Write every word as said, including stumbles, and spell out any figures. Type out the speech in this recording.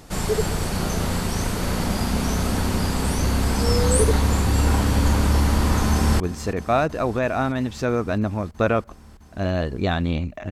والسرقات أو غير آمن بسبب أنه الطرق يعني